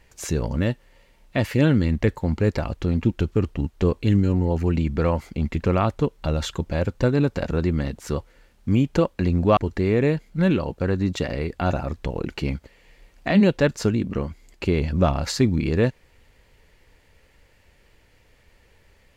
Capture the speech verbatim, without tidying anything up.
è finalmente completato in tutto e per tutto il mio nuovo libro intitolato Alla scoperta della Terra di Mezzo, mito, linguaggio, potere nell'opera di J R R Tolkien. È il mio terzo libro che va a seguire